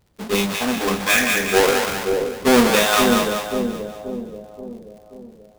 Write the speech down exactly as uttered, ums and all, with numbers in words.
being kind of going back and forth, going down,